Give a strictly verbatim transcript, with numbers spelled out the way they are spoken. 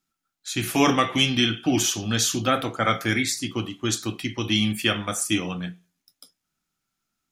Si forma quindi il pus, un essudato caratteristico di questo tipo di infiammazione.